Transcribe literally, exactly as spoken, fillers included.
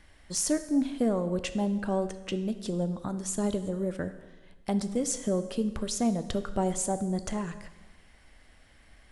a certain hill which men called Janiculum on the side of the river, and this hill King Porsenna took by a sudden attack.